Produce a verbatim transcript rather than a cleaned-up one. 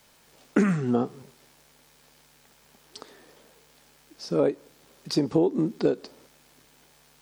So it's important that